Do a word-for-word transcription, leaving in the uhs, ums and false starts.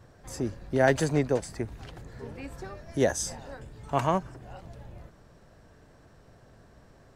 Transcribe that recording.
See, yeah, I just need those two. These two? Yes. Sure. Uh-huh.